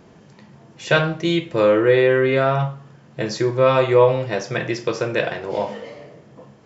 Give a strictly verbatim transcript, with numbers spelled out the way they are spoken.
Shanti Pereira and Silvia Yong has met this person that I know of